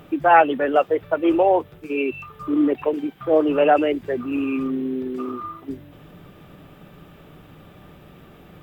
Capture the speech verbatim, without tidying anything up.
ospitali per la festa dei morti in condizioni veramente di